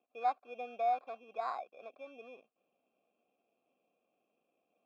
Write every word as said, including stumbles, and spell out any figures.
He left it in there till he died, and it came to me.